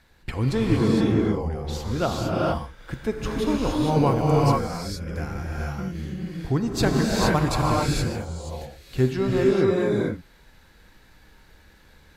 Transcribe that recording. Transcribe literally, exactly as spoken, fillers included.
변제일이 되는 어려웠습니다. 그때 초선이 어마어마하게 많았습니다. 본의치 않게 과반을 차지했어요. 개중에는